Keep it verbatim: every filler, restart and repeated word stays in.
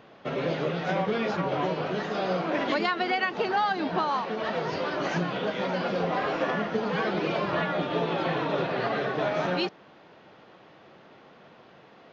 Vogliamo vedere anche noi un po'.